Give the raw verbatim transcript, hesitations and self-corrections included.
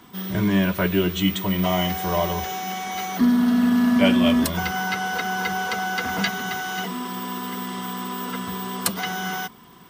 And then if I do a G twenty-nine for auto bed leveling.